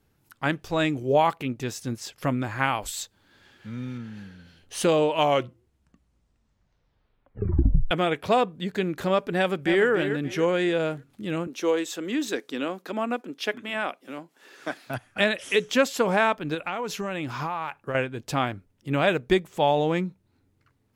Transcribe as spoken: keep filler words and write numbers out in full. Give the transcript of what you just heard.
I'm playing walking distance from the house. Mm. So uh, I'm at a club. You can come up and have a beer, have a beer and enjoy, uh, you know, enjoy some music, you know. Come on up and check me out, you know. And it, it just so happened that I was running hot right at the time. You know, I had a big following.